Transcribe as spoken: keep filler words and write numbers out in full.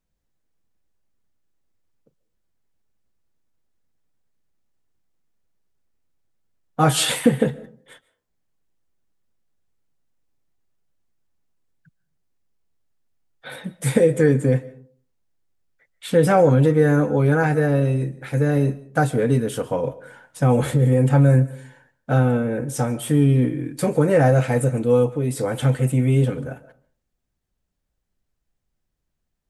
啊，是。对对对，是像我们这边，我原来还在还在大学里的时候，像我们这边他们，嗯、想去从国内来的孩子很多会喜欢唱 K T V 什么的。